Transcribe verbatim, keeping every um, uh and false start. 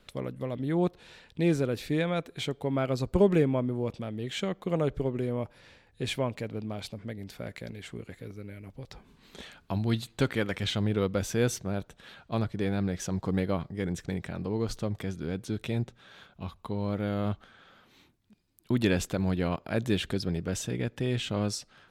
valahogy valami jót, nézel egy filmet, és akkor már az a probléma, ami volt már mégse akkora nagy probléma, és van kedved másnap megint felkelni, és újra kezdeni a napot. Amúgy tök érdekes, amiről beszélsz, mert annak idején emlékszem, amikor még a Gerinc Klinikán dolgoztam, kezdőedzőként, akkor uh, úgy éreztem, hogy az edzés közbeni beszélgetés az,